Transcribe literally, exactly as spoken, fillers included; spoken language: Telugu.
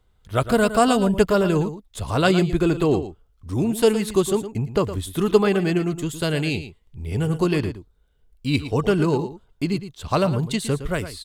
రకరకాల వంటకాలలో చాలా ఎంపికలతో రూమ్ సర్వీస్ కోసం ఇంత విస్తృతమైన మెనూను చూస్తానని నేను అనుకోలేదు. ఈ హోటల్లో ఇది చాలా మంచి సర్ప్రైజ్!